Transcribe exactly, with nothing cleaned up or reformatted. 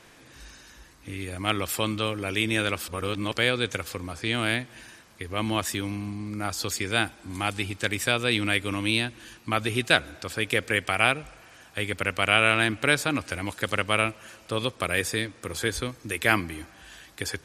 Y además los fondos, la línea de los fondos europeos de transformación es que vamos hacia una sociedad más digitalizada y una economía más digital. Entonces hay que preparar, hay que preparar a las empresas, nos tenemos que preparar todos para ese proceso de cambio que se